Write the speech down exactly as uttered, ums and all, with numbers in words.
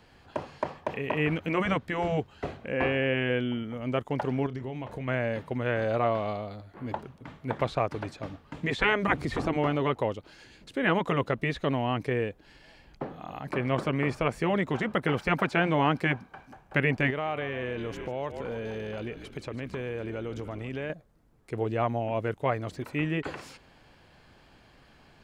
e, e non vedo più eh, andare contro il muro di gomma come, come era nel, nel passato, diciamo. Mi sembra che si sta muovendo qualcosa. Speriamo che lo capiscano anche, anche le nostre amministrazioni, così, perché lo stiamo facendo anche per integrare lo sport, eh, specialmente a livello giovanile, che vogliamo avere qua i nostri figli.